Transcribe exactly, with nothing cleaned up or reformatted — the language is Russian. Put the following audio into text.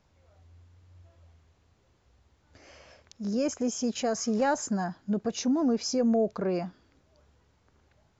Если сейчас ясно, но почему мы все мокрые?